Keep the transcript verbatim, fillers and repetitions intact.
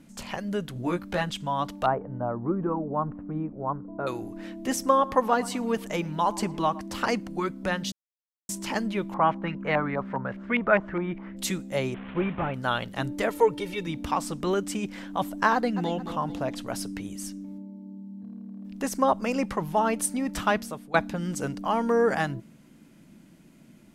Tended Workbench mod by Naruto one three one zero. This mod provides you with a multi-block type workbench to extend your crafting area from a three by three to a three by nine, and therefore give you the possibility of adding more complex recipes. This mod mainly provides new types of weapons and armor and